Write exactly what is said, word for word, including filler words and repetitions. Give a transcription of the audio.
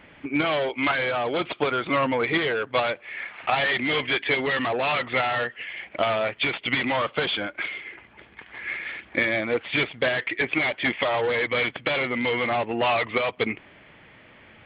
No, my uh, wood splitter's normally here, but I moved it to where my logs are uh, just to be more efficient. And it's just back, it's not too far away, but it's better than moving all the logs up and